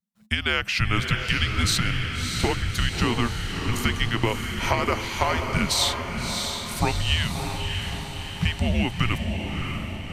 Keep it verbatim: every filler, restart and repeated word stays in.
Inaction as they're getting this in, talking to each other, and thinking about how to hide this from you. People who have been